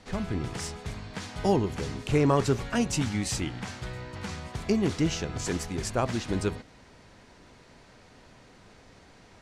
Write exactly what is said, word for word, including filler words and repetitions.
companies. All of them came out of I T U C. In addition, since the establishment of